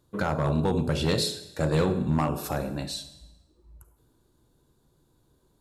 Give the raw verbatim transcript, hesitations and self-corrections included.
Cava un bon pagès que Déu malfaenés.